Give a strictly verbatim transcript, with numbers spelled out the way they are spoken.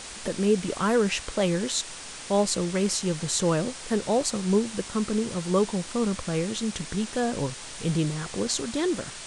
that made the Irish players, also racy of the soil, can also move the company of local photo players in Topeka or Indianapolis or Denver.